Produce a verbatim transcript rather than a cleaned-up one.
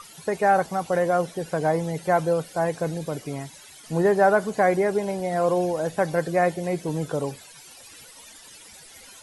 उसे क्या रखना पड़ेगा, उसके सगाई में क्या व्यवस्थाएं करनी पड़ती हैं। मुझे ज़्यादा कुछ आइडिया भी नहीं है और वो ऐसा डट गया है कि नहीं तुम ही करो।